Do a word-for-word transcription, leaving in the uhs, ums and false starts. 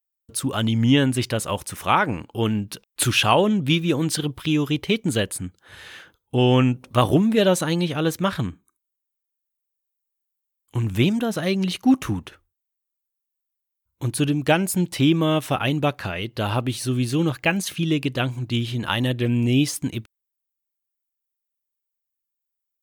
zu animieren, sich das auch zu fragen und zu schauen, wie wir unsere Prioritäten setzen und warum wir das eigentlich alles machen und wem das eigentlich gut tut. Und zu dem ganzen Thema Vereinbarkeit, da habe ich sowieso noch ganz viele Gedanken, die ich in einer der nächsten Episoden